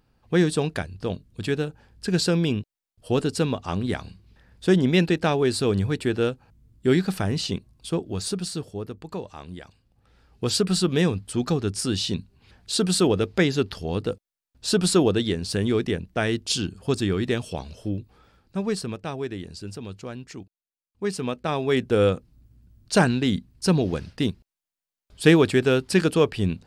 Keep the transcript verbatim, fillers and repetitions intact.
我有一种感动，我觉得这个生命活得这么昂扬，所以你面对大卫的时候，你会觉得有一个反省，说我是不是活得不够昂扬，我是不是没有足够的自信，是不是我的背是驼的，是不是我的眼神有一点呆滞，或者有一点恍惚。那为什么大卫的眼神这么专注？为什么大卫的站立这么稳定？所以我觉得这个作品